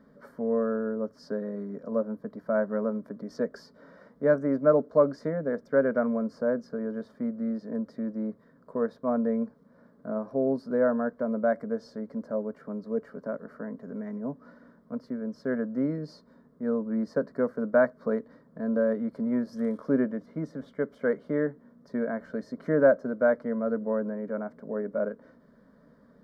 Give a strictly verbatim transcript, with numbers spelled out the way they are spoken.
for, let's say, eleven fifty-five or eleven fifty-six. You have these metal plugs here. They're threaded on one side, so you'll just feed these into the corresponding uh, holes. They are marked on the back of this, so you can tell which one's which without referring to the manual. Once you've inserted these, you'll be set to go for the back plate, and uh, you can use the included adhesive strips right here to actually secure that to the back of your motherboard, and then you don't have to worry about it